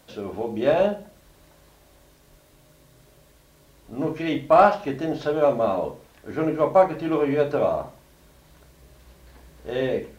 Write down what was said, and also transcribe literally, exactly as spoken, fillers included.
Ça vaut bien. Ne crie pas que tu ne savais mal. Je ne crois pas que tu le regretteras. Et